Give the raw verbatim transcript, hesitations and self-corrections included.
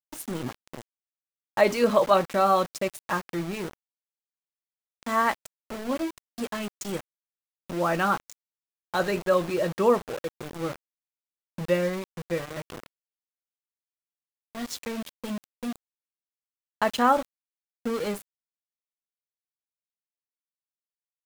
me, my friend. I do hope I'll draw chicks after you. That wouldn't be ideal. Why not? I think they'll be adorable if they were. Very, very adorable. What a strange thing to think. A child who is